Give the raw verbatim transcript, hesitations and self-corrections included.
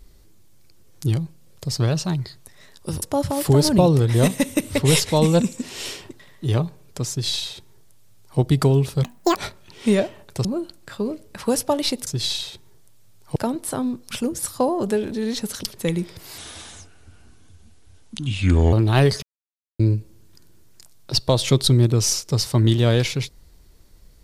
Ja, das wäre es eigentlich. Fußball fällt Fußballer, ja. Fußballer. Ja, das ist Hobbygolfer. Ja. Ja. Das cool, cool. Fußball ist jetzt ist ganz am Schluss gekommen, oder ist das eine Erzählung? Ja, nein, ich, es passt schon zu mir, dass, dass Familie erst ist.